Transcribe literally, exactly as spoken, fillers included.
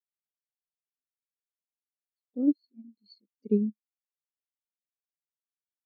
сто семьдесят три